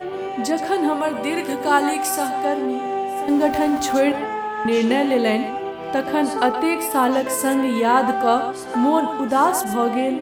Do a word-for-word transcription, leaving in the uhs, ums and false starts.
जखन हमर दीर्घकालिक सहकर्मी संगठन छोड़ि निर्णय लेलनि तखन एतेक सालक संग याद कऽ मोन उदास भऽ गेल।